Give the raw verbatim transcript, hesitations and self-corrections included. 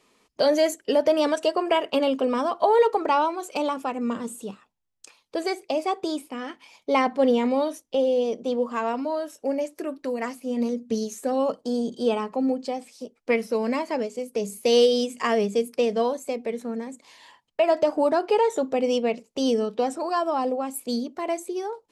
Entonces, lo teníamos que comprar en el colmado o lo comprábamos en la farmacia. Entonces, esa tiza la poníamos, eh, dibujábamos una estructura así en el piso y, y era con muchas ge- personas, a veces de seis, a veces de doce personas, pero te juro que era súper divertido. ¿Tú has jugado algo así parecido?